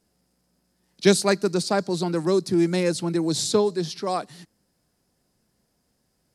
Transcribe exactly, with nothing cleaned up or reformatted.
Just like the disciples on the road to Emmaus when they were so distraught,